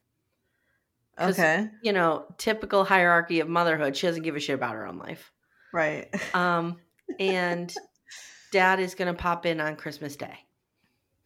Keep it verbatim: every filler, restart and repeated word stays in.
Okay. You know, typical hierarchy of motherhood. She doesn't give a shit about her own life. Right. Um, and dad is going to pop in on Christmas Day.